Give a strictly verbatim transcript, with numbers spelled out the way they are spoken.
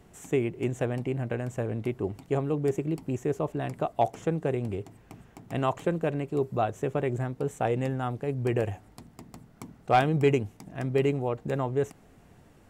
said in seventeen seventy-two कि हम लोग बेसिकली पीसेस ऑफ लैंड का ऑक्शन करेंगे, एंड ऑक्शन करने के बाद से फॉर एग्जांपल साइनिल नाम का एक बिडर है, तो I am bidding I am bidding what, then obvious